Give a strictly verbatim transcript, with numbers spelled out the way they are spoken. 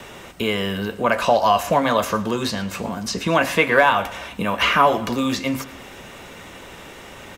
is what I call a formula for blues influence. If you want to figure out, you know, how blues influence